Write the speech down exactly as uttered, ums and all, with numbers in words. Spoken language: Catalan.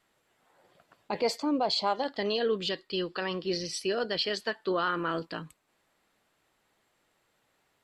Aquesta ambaixada tenia l'objectiu que la Inquisició deixés d'actuar a Malta.